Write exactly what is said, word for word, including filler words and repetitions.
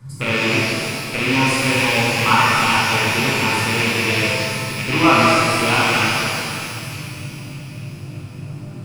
trinásteho marca o devätnástej hodine druhá